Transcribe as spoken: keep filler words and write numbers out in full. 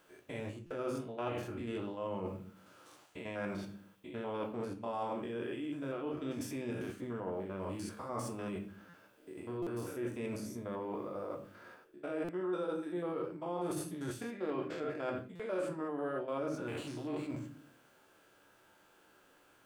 and he doesn't like to be alone. And, you know, like with his mom, even the opening scene at the funeral, you know, he's constantly, he'll, he'll say things, you know, uh, I remember that, you know, Mom was in your studio, and you guys remember where it was, and he's looking